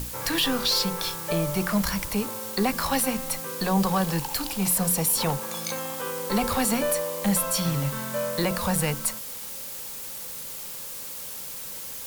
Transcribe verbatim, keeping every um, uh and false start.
Toujours chic et décontracté, La Croisette, l'endroit de toutes les sensations. La Croisette, un style. La Croisette,